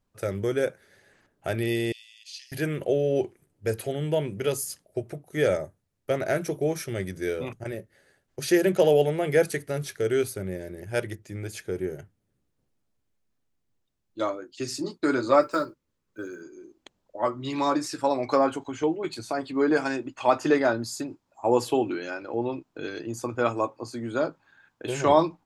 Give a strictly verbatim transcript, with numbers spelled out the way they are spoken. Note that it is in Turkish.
zaten. Böyle hani şehrin o betonundan biraz kopuk ya. Ben en çok o hoşuma gidiyor. Hı. Hani o şehrin kalabalığından gerçekten çıkarıyor seni yani. Her gittiğinde çıkarıyor. Ya kesinlikle öyle zaten, e, abi mimarisi falan o kadar çok hoş olduğu için sanki böyle hani bir tatile gelmişsin havası oluyor yani. Onun e, insanı ferahlatması güzel. E, Değil şu mi? an